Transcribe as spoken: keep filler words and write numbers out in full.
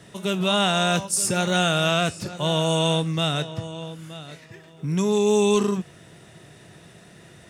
عاقبت سرت آمد نور